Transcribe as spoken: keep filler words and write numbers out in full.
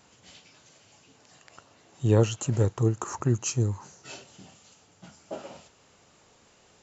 я же тебя только включил